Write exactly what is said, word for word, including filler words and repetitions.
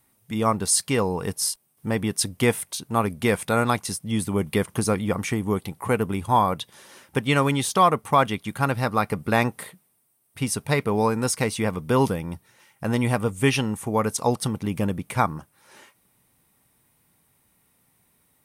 beyond a skill. It's maybe it's a gift, not a gift. I don't like to use the word gift because I'm sure you've worked incredibly hard. But, you know, when you start a project, you kind of have like a blank piece of paper. Well, in this case, you have a building, and then you have a vision for what it's ultimately going to become.